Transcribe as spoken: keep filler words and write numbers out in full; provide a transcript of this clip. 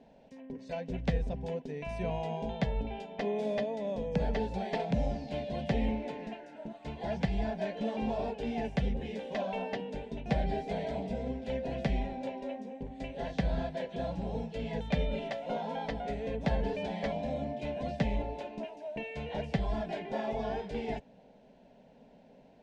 Chaque jour j'ai sa protection. Oh, oh, oh. J'ai besoin d'un monde qui continue. La vie avec la mort qui est si plus fort. J'ai besoin d'un monde qui continue. L'argent avec l'amour qui est si plus fort. J'ai besoin d'un monde qui continue. Action avec parole qui est